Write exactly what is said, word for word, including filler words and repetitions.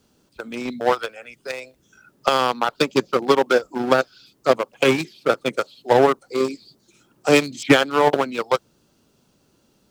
to me more than anything. Um, I think it's a little bit less of a pace. I think a slower pace in general when you look